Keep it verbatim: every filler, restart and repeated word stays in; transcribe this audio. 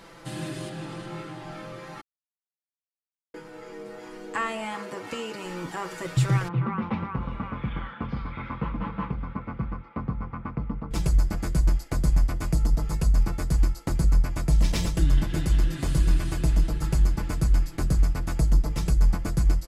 I am the beating of the drum.